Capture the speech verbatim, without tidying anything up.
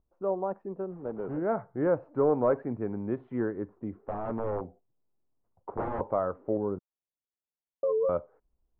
still in Lexington? They moved. Yeah, yeah, still in Lexington, and this year it's the final qualifier for uh,